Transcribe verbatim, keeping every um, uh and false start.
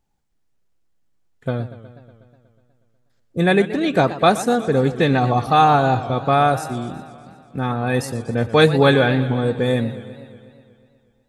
Claro. En la electrónica pasa, pero viste en las bajadas, capaz, y nada de eso. Pero después vuelve al mismo B P M.